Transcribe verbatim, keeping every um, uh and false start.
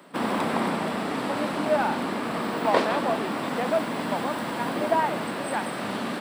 ไม่เชื่อบอกแล้วบอกอีกแกก็บอกว่าทำไม่ได้ทุกอย่าง